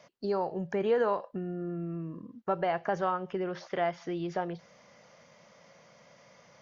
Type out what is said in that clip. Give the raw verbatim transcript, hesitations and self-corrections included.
Io un periodo, mh, vabbè, a causa anche dello stress degli esami